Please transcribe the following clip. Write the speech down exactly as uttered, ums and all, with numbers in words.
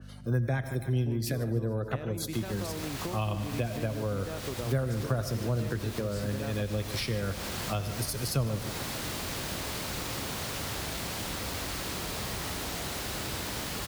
And then back to the community center where there were a couple of speakers um, that, that were very impressive, one in particular, and, and I'd like to share uh, some of